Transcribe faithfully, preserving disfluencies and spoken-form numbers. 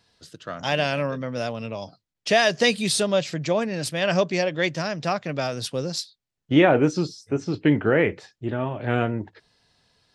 It's the Tron. I don't, I don't remember that one at all. Chad, thank you so much for joining us, man. I hope you had a great time talking about this with us. Yeah, this is this has been great, you know, and